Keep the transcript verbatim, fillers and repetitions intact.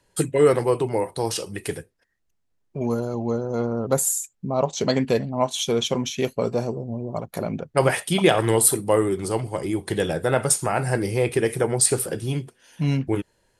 في البايو انا برضه ما رحتهاش قبل كده. وبس ما رحتش اماكن تاني، ما رحتش شرم الشيخ ولا دهب ولا الكلام ده. طب احكي لي عن راس البر، نظامها ايه وكده، لان انا بسمع عنها ان هي كده كده مصيف قديم، امم